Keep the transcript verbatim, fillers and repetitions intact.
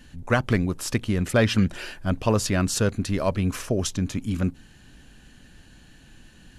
grappling with sticky inflation and policy uncertainty are being forced into even